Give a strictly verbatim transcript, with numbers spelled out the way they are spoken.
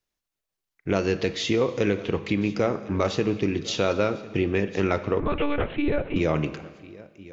La detecció electroquímica va ser utilitzada primer en la cromatografia iònica.